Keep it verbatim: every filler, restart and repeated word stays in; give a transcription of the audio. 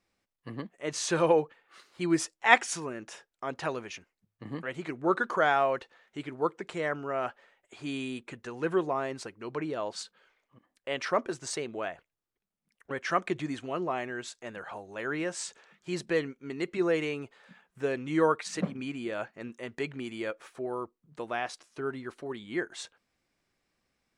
Mm-hmm. And so he was excellent on television, mm-hmm. right? He could work a crowd. He could work the camera. He could deliver lines like nobody else. And Trump is the same way, right? Trump could do these one-liners, and they're hilarious. He's been manipulating the New York City media and, and big media for the last thirty or forty years.